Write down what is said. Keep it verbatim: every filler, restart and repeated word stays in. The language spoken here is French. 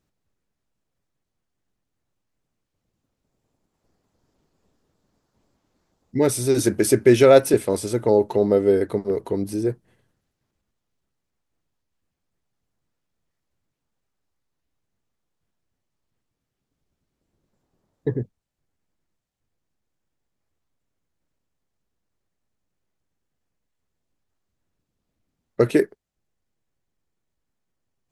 Moi, c'est ça, c'est c'est péjoratif, hein, c'est ça qu'on qu'on m'avait, qu'on me qu'on me disait. OK.